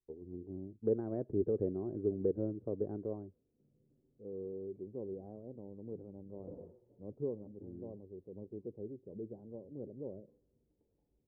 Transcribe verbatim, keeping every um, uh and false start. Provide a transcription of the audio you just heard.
Bên iOS thì tôi thấy nó dùng bền hơn so với Android. Ờ, đúng rồi, vì iOS nó nó mượt hơn Android. Nó thường là một ừ. Android, mặc dù mặc dù tôi thấy thì kiểu bây giờ Android cũng mượt lắm rồi ấy.